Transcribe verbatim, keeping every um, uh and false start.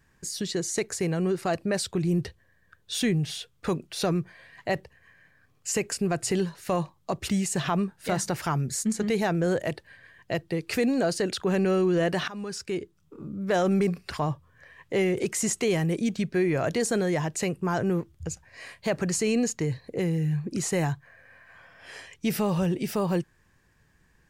synes jeg, sexscenerne ud fra et maskulint synspunkt, som at sexen var til for at please ham først ja. og fremmest. Mm-hmm. Så det her med, at, at kvinden også selv skulle have noget ud af det, har måske været mindre øh, eksisterende i de bøger. Og det er sådan noget, jeg har tænkt meget nu, altså, her på det seneste øh, især, i forhold, i forhold